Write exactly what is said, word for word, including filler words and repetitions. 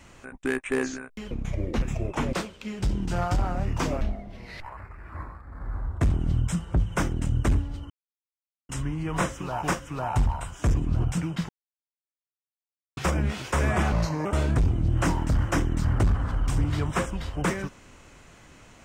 bitches. Me, I'm a fly, fly, super duper. Me, I'm super.